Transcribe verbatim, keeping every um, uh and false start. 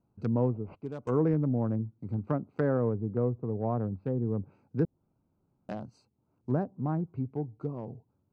to Moses, get up early in the morning and confront Pharaoh as he goes to the water and say to him, this is, let my people go.